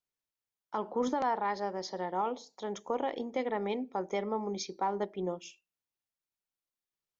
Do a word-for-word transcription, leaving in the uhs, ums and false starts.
El curs de la Rasa de Cererols transcorre íntegrament pel terme municipal de Pinós.